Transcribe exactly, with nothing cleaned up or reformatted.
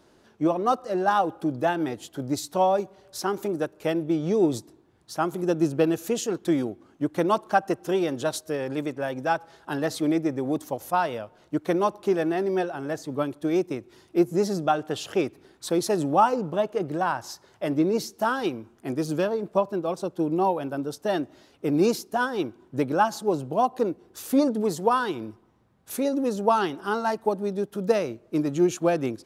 You are not allowed to damage, to destroy something that can be used, something that is beneficial to you. You cannot cut a tree and just uh, leave it like that unless you needed the wood for fire. You cannot kill an animal unless you're going to eat it. it this is Bal Tashchit. So he says, while break a glass, and in his time, and this is very important also to know and understand, in his time, the glass was broken, filled with wine, filled with wine, unlike what we do today in the Jewish weddings.